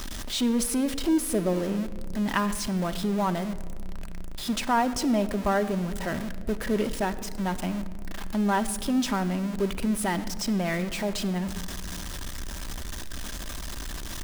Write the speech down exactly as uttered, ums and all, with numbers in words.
She received him civilly and asked him what he wanted. He tried to make a bargain with her, but could effect nothing, unless King Charming would consent to marry Troutina.